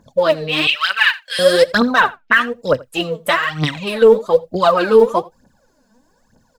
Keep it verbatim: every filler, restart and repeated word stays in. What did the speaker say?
คนไงว่าแบบเออต้องแบบตั้งกฎจริงจังให้ลูกเขากลัวว่าลูกเขา